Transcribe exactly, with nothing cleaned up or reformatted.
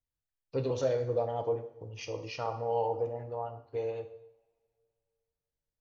Poi tu lo sai, vengo da Napoli, quindi sto, diciamo, venendo anche...